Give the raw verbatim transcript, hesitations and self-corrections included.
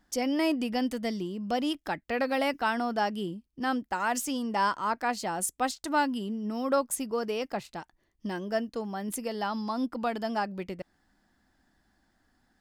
ಚೆನ್ನೈ ದಿಗಂತದಲ್ಲಿ ಬರೀ ಕಟ್ಟಡಗಳೇ ಕಾಣೋದಾಗಿ ನಮ್ ತಾರ್ಸಿಯಿಂದ ಆಕಾಶ ಸ್ಪಷ್ಟವಾಗಿ ನೋಡೋಕ್ ಸಿಗೋದೇ ಕಷ್ಟ, ನಂಗಂತೂ ಮನ್ಸಿಗೆಲ್ಲ ಮಂಕ್ ಬಡ್ದಂಗ್ ಆಗ್ಬಿಟಿದೆ.